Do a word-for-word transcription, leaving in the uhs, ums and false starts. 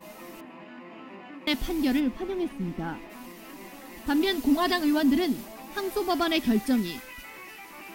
판결을 환영했습니다. 반면 공화당 의원들은 항소법원의 결정이